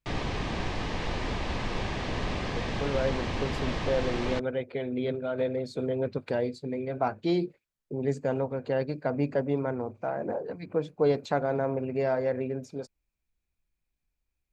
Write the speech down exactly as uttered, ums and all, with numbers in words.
बिल्कुल भाई बिल्कुल सुनते हैं भैया, अगर एक इंडियन गाने नहीं सुनेंगे तो क्या ही सुनेंगे। बाकी इंग्लिश गानों का क्या है कि कभी कभी मन होता है ना, जब भी कुछ कोई अच्छा गाना मिल गया या रील्स में